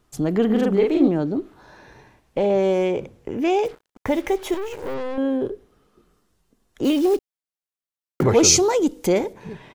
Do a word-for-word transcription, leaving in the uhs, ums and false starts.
Aslında gırgırı bile bilmiyordum. Ee, ve karikatür e, ilgimi başladı. Hoşuma gitti.